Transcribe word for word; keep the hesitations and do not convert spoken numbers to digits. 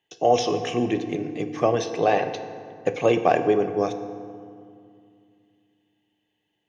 Also included in A Promised Land, a play by Raymond Routh.